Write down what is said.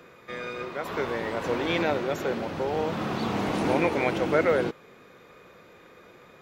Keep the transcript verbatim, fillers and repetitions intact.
El gasto de gasolina, el gasto de motor, uno como chofer, el